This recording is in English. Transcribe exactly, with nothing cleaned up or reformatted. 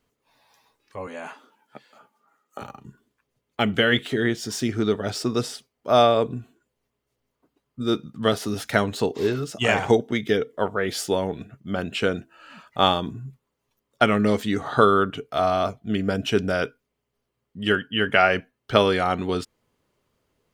Oh yeah. Um, I'm very curious to see who the rest of this, um, the rest of this council is. Yeah. I hope we get a Ray Sloan mention. Um, I don't know if you heard uh, me mention that your your guy Pelion was